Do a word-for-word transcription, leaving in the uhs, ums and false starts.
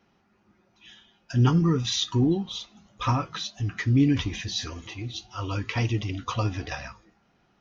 A number of schools, parks and community facilities are located in Cloverdale.